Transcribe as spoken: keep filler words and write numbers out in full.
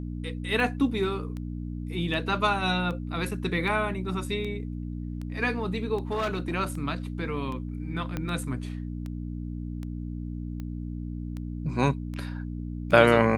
era estúpido y la tapa a veces te pegaban y cosas así. Era como típico juego a lo tirado Smash, pero no, no es Smash. Uh-huh. Um,